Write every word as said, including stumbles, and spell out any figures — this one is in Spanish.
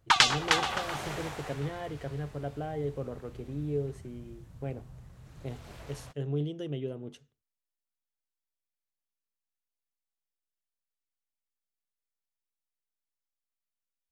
Y también me gusta simplemente caminar y caminar por la playa y por los roqueríos y bueno, eh, es, es muy lindo y me ayuda mucho.